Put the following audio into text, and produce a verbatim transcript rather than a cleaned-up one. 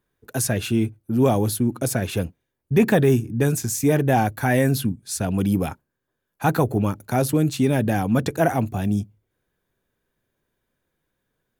ƙasashe zuwa wasu ƙasashen, duka dai don su siyar da kayansu su samu riba. Haka kuma kasuwanci yana da matuƙar amfani.